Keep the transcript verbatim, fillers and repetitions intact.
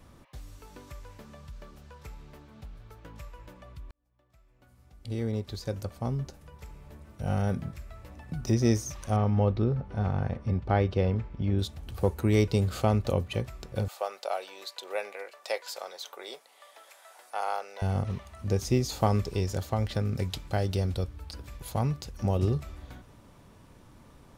Here we need to set the font. Uh, this is a model uh, in Pygame used for creating font object. Uh, font are used to render text on a screen, and um, the sys font is a function, the pygame.font model,